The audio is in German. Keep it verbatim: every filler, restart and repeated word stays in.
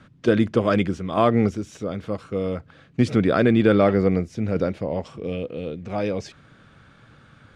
da liegt doch einiges im Argen. Es ist einfach äh, nicht nur die eine Niederlage, sondern es sind halt einfach auch äh, drei aus